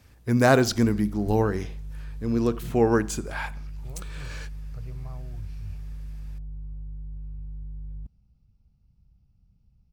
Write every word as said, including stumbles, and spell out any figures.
And that is going to be glory. And we look forward to that.